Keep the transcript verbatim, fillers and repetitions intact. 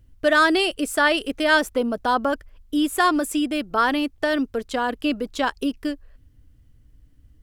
पराने ईसाई इतिहास दे मताबक, ईसा मसीह दे बाह्‌रें धर्म प्रचारकें बिच्चा इक